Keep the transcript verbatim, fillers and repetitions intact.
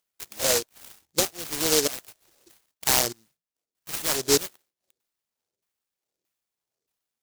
So that was really like, um, did you want to do it?